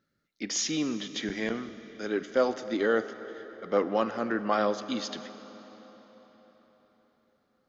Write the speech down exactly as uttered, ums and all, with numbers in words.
It seemed to him that it fell to the earth about one hundred miles east of him.